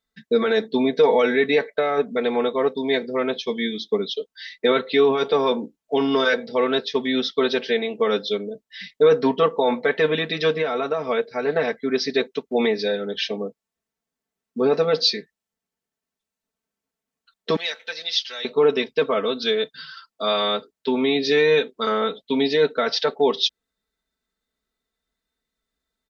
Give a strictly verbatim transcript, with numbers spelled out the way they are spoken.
মানে তুমি তো অলরেডি একটা, মানে মনে করো তুমি এক ধরনের ছবি ইউজ করেছো, এবার কেউ হয়তো হ- অন্য এক ধরনের ছবি ইউজ করেছে ট্রেনিং করার জন্য। এবার দুটোর কম্প্যাটেবিলিটি যদি আলাদা হয় তাহলে না অ্যাকিউরেসিটা একটু কমে যায় অনেক সময়। বোঝাতে পারছি? তুমি একটা জিনিস ট্রাই করে দেখতে পারো যে আহ তুমি যে আহ, তুমি যে কাজটা করছো,